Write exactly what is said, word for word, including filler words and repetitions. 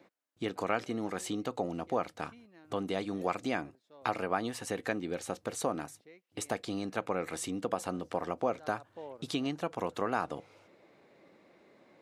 y el corral tiene un recinto con una puerta, donde hay un guardián. Al rebaño se acercan diversas personas. Está quien entra por el recinto pasando por la puerta y quien entra por otro lado.